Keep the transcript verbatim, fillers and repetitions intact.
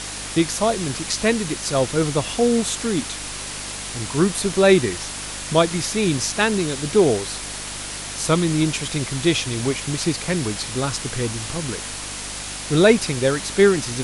The excitement extended itself over the whole street, and groups of ladies might be seen standing at the doors, some in the interesting condition in which Missus Kenwigs had last appeared in public, relating their experiences of